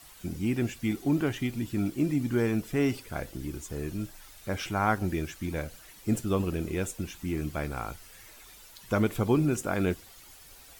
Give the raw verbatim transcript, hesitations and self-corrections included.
in jedem Spiel unterschiedlichen individuellen Fähigkeiten jedes Helden erschlagen den Spieler, insbesondere in den ersten Spielen, beinahe. Damit verbunden ist eine